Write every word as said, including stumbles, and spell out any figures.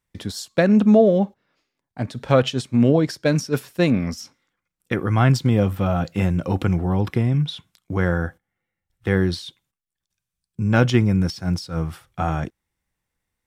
to spend more and to purchase more expensive things. It reminds me of uh, in open world games where there's nudging in the sense of uh,